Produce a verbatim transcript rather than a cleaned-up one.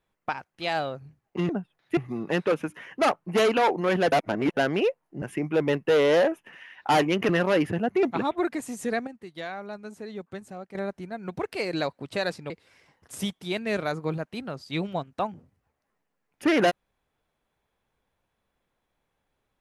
pateado. Sí, entonces, no, J-Lo no es la tapa, ni para mí, simplemente es alguien que tiene raíces latinas. Ajá, porque sinceramente, ya hablando en serio, yo pensaba que era latina, no porque la escuchara, sino que sí tiene rasgos latinos, y un montón. Sí, la